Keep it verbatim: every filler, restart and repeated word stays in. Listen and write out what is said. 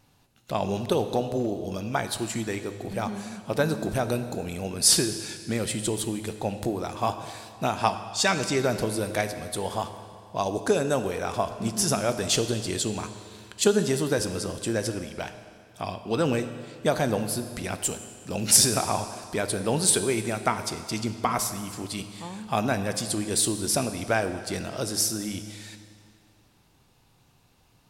啊，我们都有公布我们卖出去的一个股票，好，但是股票跟股民我们是没有去做出一个公布的哈。那好，下个阶段投资人该怎么做哈？啊，我个人认为啦哈，你至少要等修正结束嘛。修正结束在什么时候？就在这个礼拜。啊，我认为要看融资比较准，融资啊比较准，融资水位一定要大减，接近八十亿附近。好，那你要记住一个数字，上个礼拜五减了二十四亿。